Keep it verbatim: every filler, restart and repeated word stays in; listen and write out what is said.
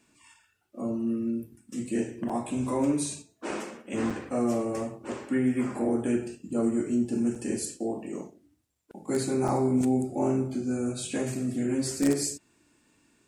Um, you get marking cones and uh, a pre-recorded yo-yo intimate test audio. Okay, so now we move on to the strength endurance test.